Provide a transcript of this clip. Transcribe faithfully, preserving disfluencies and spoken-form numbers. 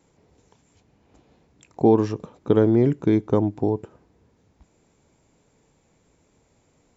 коржик карамелька и компот